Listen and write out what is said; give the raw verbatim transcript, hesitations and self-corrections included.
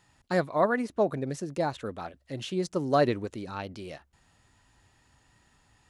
I have already spoken to Missus Gaster about it, and she is delighted with the idea.